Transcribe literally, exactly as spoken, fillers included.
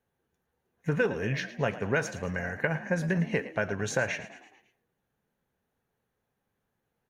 The village, like the rest of America, has been hit by the recession.